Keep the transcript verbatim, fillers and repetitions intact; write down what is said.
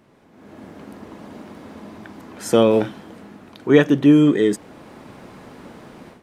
So what we have to do is